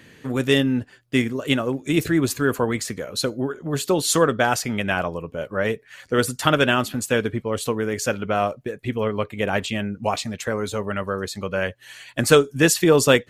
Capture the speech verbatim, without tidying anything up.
within the, you know, E three was three or four weeks ago. So we're we're still sort of basking in that a little bit, right? There was a ton of announcements there that people are still really excited about. People are looking at I G N, watching the trailers over and over every single day. And so this feels like